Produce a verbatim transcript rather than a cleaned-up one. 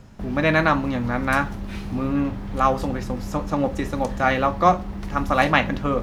กูไม่ได้แนะนำมึงอย่างนั้นนะมึงเราสงบสงบจิตสงบใจแล้วก็ทำสไลด์ใหม่กันเถอะ